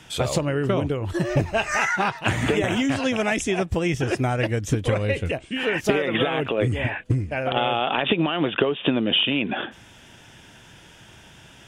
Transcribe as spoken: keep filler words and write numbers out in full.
So, I saw my rear cool. window. Yeah, usually when I see the police, it's not a good situation. Right, yeah, yeah, exactly. Yeah. Uh, I think mine was Ghost in the Machine.